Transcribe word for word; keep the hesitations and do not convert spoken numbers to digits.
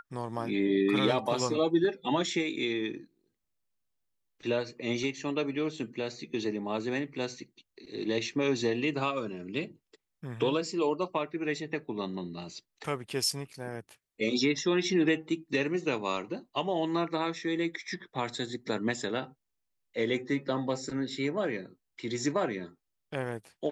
Normal Ee, karalı ya kullanım. basılabilir ama şey e, plas, enjeksiyonda biliyorsun plastik özelliği, malzemenin plastikleşme özelliği daha önemli. Hı hı. Dolayısıyla orada farklı bir reçete kullanman lazım. Tabii kesinlikle evet. Enjeksiyon için ürettiklerimiz de vardı ama onlar daha şöyle küçük parçacıklar. Mesela elektrik lambasının şeyi var ya, prizi var ya, Evet.